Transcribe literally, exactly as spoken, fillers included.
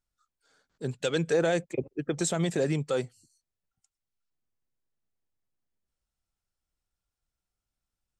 انت طب انت ايه رايك، انت بتسمع مين في القديم طيب؟